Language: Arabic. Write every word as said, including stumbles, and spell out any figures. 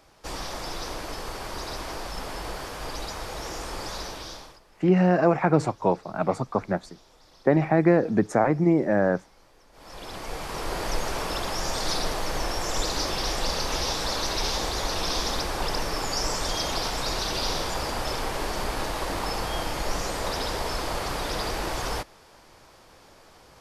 فيها اول حاجه ثقافه، انا بثقف نفسي. تاني حاجه بتساعدني آه،